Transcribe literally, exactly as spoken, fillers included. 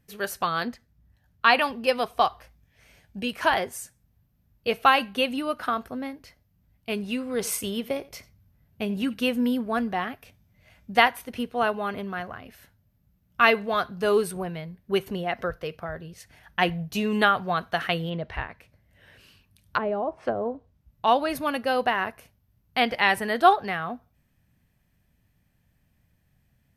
respond, I don't give a fuck. Because if I give you a compliment and you receive it and you give me one back, that's the people I want in my life. I want those women with me at birthday parties. I do not want the hyena pack. I also always want to go back, and as an adult now,